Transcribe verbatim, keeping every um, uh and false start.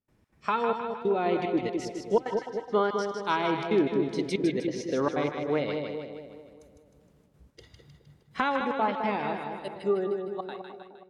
How do I do this? What must I do to do this the right way? How do I have a good life?